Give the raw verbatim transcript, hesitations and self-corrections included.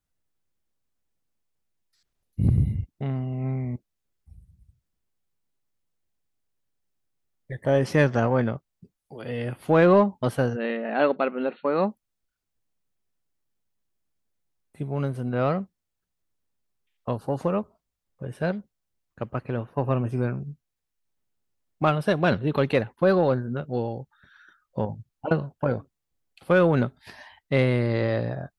Mm, está desierta, bueno. Eh, fuego, o sea, de- algo para prender fuego, tipo un encendedor o fósforo, puede ser. Capaz que los fósforos me sirven. Bueno, no sé, bueno, sí, cualquiera. Fuego o, encendedor o, o algo, fuego. Fuego uno. Eh,